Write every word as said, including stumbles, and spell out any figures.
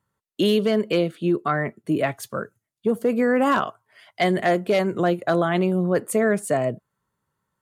Even if you aren't the expert, you'll figure it out. And again, like aligning with what Sarah said,